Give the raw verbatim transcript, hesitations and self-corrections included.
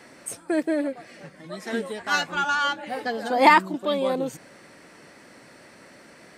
Só ia acompanhando.